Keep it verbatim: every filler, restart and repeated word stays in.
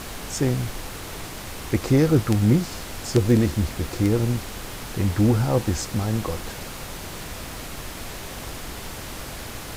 zehn. Bekehre du mich, so will ich mich bekehren, denn du, Herr, bist mein Gott.